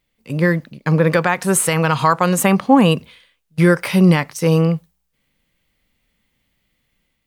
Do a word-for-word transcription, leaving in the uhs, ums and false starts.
you're, I'm going to go back to the same, I'm going to harp on the same point. You're connecting